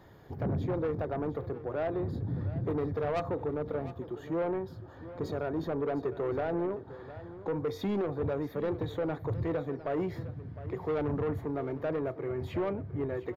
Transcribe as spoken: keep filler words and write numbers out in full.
instalación de destacamentos temporales, en el trabajo con otras instituciones que se realizan durante todo el año, con vecinos de las diferentes zonas costeras del país que juegan un rol fundamental en la prevención y en la detección